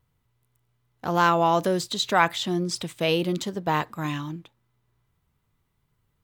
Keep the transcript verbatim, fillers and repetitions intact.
Allow all those distractions to fade into the background.